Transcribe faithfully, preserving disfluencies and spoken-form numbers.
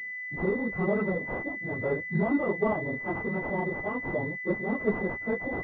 Daily Total Rates. Tip number number one in customer satisfaction with mattresses purchased